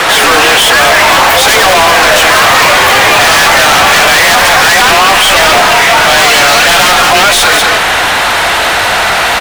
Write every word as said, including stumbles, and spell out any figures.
for this uh, sing-along that you come to. And I had to, I had to also, I got on the bus as a